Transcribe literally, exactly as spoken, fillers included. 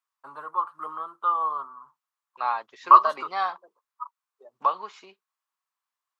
Thunderbolts belum nonton. Nah, justru bagus tadinya tuh. Bagus sih.